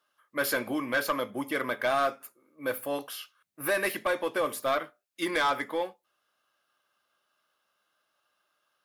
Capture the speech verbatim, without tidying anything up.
με Sengun μέσα, με Booker, με Cat, με Fox. Δεν έχει πάει ποτέ All-Star. Είναι άδικο.